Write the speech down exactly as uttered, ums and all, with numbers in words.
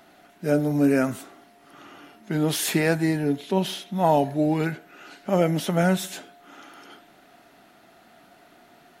Det er nummer en. Begynne å se de rundt oss, naboer, ja, hvem som helst.